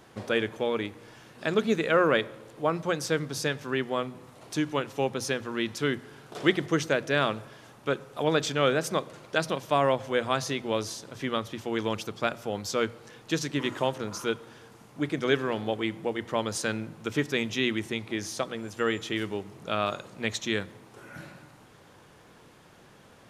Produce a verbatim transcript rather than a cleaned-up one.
data quality. And looking at the error rate, one point seven percent for read one, two point four percent for read two, we can push that down. But I want to let you know that's not, that's not far off where HiSeq was a few months before we launched the platform. So just to give you confidence that we can deliver on what we, what we promise, and the fifteen G we think is something that's very achievable uh, next year.